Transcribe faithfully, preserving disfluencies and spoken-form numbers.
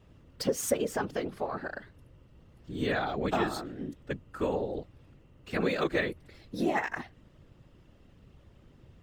to say something for her. Yeah, which um, is the goal. Can we? Okay. Yeah.